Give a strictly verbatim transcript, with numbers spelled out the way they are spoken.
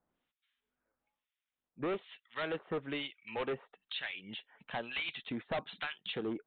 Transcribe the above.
This relatively modest change can lead to substantially